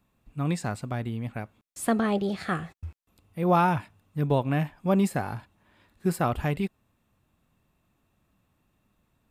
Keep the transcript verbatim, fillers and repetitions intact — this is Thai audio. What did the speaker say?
น้องนิสาสบายดีไหมครับสบายดีค่ะไอ้วาอย่าบอกนะว่านิสาคือสาวไทยที่